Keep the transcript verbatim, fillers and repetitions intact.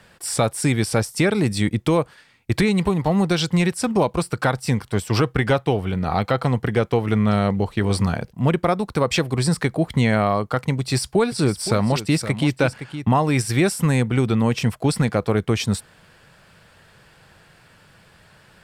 сациви со стерлядью, и то... И то я не помню, по-моему, даже это не рецепт был, а просто картинка, то есть уже приготовлено. А как оно приготовлено, бог его знает. Морепродукты вообще в грузинской кухне как-нибудь используются? используются. Может, есть какие-то Может, есть какие-то малоизвестные блюда, но очень вкусные, которые точно...